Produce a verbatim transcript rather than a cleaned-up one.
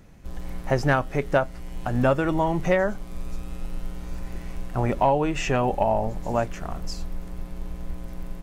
has now picked up another lone pair, and we always show all electrons.